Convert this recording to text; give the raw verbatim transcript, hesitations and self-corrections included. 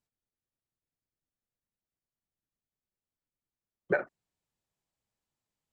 لأ.